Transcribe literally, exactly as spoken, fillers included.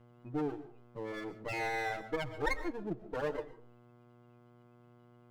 do, é, da derrota de vitória